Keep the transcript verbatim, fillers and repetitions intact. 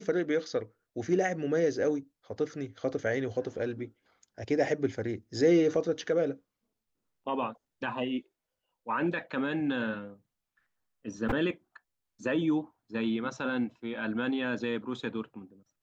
الفريق بيخسر وفي لاعب مميز قوي خاطفني، خاطف عيني وخاطف قلبي، اكيد احب الفريق زي فتره شيكابالا. طبعا ده حقيقي. وعندك كمان آه، الزمالك زيه زي مثلا في ألمانيا زي بروسيا دورتموند مثلا.